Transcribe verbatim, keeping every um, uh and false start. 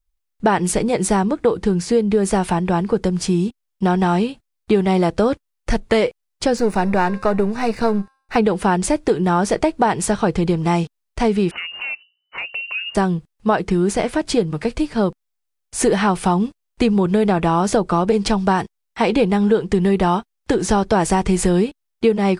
Bạn sẽ nhận ra mức độ thường xuyên đưa ra phán đoán của tâm trí. Nó nói, điều này là tốt, thật tệ. Cho dù phán đoán có đúng hay không, hành động phán xét tự nó sẽ tách bạn ra khỏi thời điểm này, thay vì rằng mọi thứ sẽ phát triển một cách thích hợp. Sự hào phóng, tìm một nơi nào đó giàu có bên trong bạn, hãy để năng lượng từ nơi đó tự do tỏa ra thế giới. Điều này